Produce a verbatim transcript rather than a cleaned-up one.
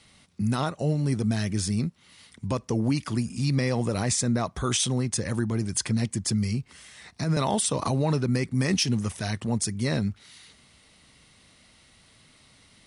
not only the magazine, but the weekly email that I send out personally to everybody that's connected to me. And then also I wanted to make mention of the fact, once again,